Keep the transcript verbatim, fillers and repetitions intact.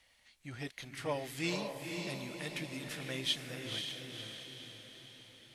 You hit Control V and you enter the information that you had